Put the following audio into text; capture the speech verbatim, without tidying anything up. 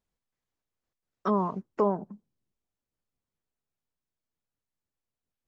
嗯，懂。